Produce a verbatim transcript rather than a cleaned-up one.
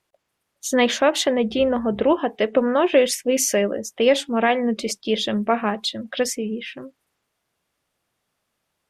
Знайшовши надійного друга, ти помножуєш свої сили, стаєш морально чистішим, багатшим, красивішим.